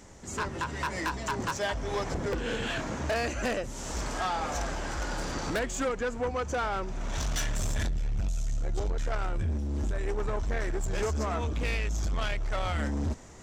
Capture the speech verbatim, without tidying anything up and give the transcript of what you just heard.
Seven street niggas, he knew exactly what to do. uh, Make sure, just one more time. Like one more time. Say it was okay. This is this your car. This is okay. This is my car.